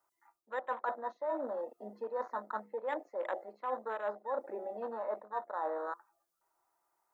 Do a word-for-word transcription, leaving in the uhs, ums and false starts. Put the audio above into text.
В этом отношении интересам Конференции отвечал бы разбор применения этого правила.